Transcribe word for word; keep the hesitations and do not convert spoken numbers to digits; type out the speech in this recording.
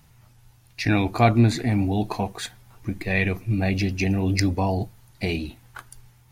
General Cadmus M. Wilcox, brigade of Major General Jubal A.